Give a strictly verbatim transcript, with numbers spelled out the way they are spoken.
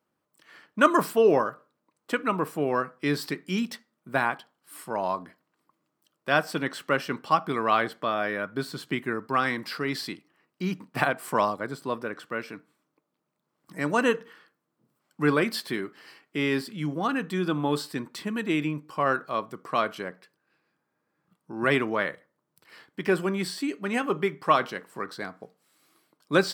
Number four, tip number four is to eat that frog. That's an expression popularized by uh, business speaker Brian Tracy. Eat that frog. I just love that expression. And what it relates to is you want to do the most intimidating part of the project right away. Because when you see, when you have a big project, for example, let's